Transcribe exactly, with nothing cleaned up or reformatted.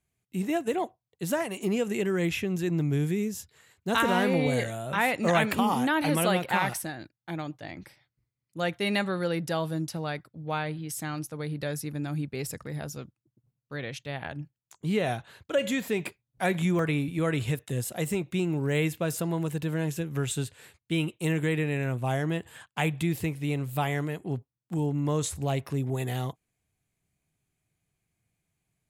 Yeah, they don't. Is that in any of the iterations in the movies? Not that I, I'm aware of. I, or I'm, I caught. Not his like not accent, I don't think. Like they never really delve into like why he sounds the way he does, even though he basically has a British dad. Yeah, but I do think I, you already you already hit this. I think being raised by someone with a different accent versus being integrated in an environment, I do think the environment will will most likely win out.